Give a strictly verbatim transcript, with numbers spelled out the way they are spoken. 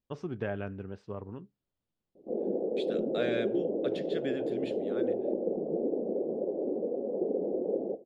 Nasıl bir değerlendirmesi var bunun? İşte e, bu açıkça belirtilmiş mi? Yani